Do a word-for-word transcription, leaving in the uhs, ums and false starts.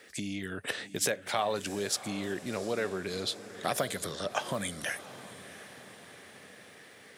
whiskey, or it's that college whiskey, or, you know, whatever it is. I think if it's a hunting